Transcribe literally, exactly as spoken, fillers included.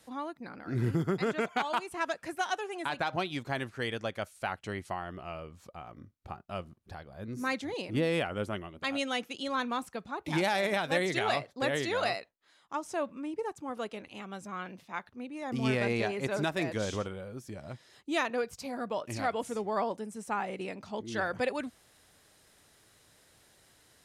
alcoholic nunnery and just always have it. Because the other thing is, at like, that point, you've kind of created like a factory farm of um pun- of taglines. My dream. Yeah, yeah, yeah. There's nothing wrong with that. I mean, like the Elon Musk of podcasting. Yeah, yeah, yeah. There Let's you go. It. Let's do go. it. Also, maybe that's more of like an Amazon fact. Maybe I'm more yeah, of a yeah, Bezos yeah. It's nothing bitch. good what it is. Yeah. Yeah, no, it's terrible. It's yes. terrible for the world and society and culture. Yeah. But it would